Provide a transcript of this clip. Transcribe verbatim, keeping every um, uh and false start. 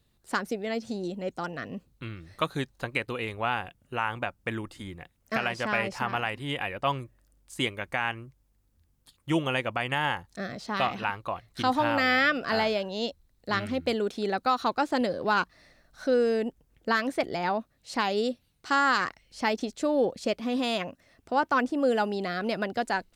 สามสิบวินาทีในตอนนั้นอืมก็คือสังเกตตัวเองว่าล้างแบบเป็นรูทีนน่ะกำลังจะไปทำอะไรที่อาจจะต้องเสี่ยงกับการยุ่งอะไรกับใบหน้าก็ล้างก่อนเข้าห้องน้ำอะไรอย่างนี้ล้างให้เป็นรูทีนแล้วก็เขาก็เสนอว่าคือล้างเสร็จแล้วใช้ผ้าใช้ทิชชู่เช็ดให้แห้งเพราะว่าตอนที่มือเรามีน้ำเนี่ยมันก็จะ